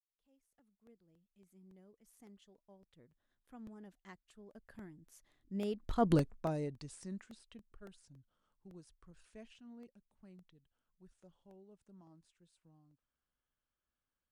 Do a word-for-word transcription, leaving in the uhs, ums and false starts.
case of Gridley is in no essential altered from one of actual occurrence, made public by a disinterested person who was professionally acquainted with the whole of the monstrous wrong.